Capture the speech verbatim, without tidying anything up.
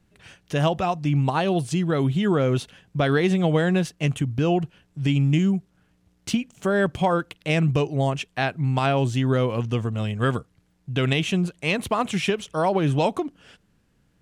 to help out the Mile Zero heroes by raising awareness and to build the new Teat Fair Park and boat launch at Mile Zero of the Vermilion River. Donations and sponsorships are always welcome.